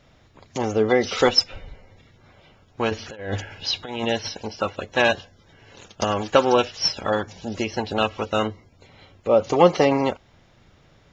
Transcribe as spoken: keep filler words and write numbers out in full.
Uh, they're very crisp with their springiness and stuff like that. Um, double lifts are decent enough with them. But the one thing